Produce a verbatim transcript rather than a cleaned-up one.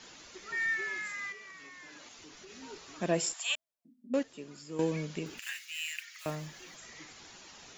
Растения против зомби. Проверка.